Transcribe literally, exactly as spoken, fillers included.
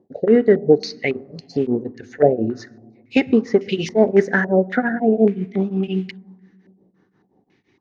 Included was a meeting with the phrase, "Hippie Sippy says I'll try anything."